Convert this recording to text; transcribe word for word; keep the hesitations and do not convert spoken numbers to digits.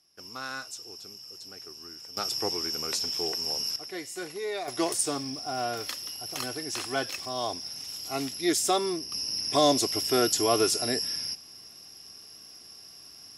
a mat or to, or to make a roof, and that's probably the most important one. Okay, so here I've got some, uh, I, th I, mean, I think this is red palm, and you know, some palms are preferred to others, and it